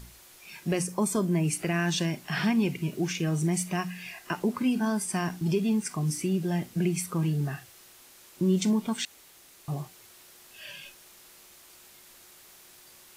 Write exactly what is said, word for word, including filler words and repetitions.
Bez osobnej stráže hanebne ušiel z mesta a ukrýval sa v dedinskom sídle blízko Ríma. Nič mu to však nebolo.